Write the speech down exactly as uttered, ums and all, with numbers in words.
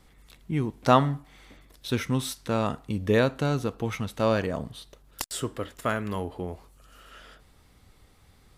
И оттам всъщност идеята започна да става реалност. Супер, това е много хубаво.